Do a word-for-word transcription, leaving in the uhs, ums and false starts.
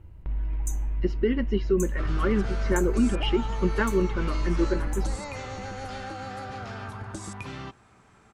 Es bildet sich somit eine neue soziale Unterschicht und darunter noch ein sogenanntes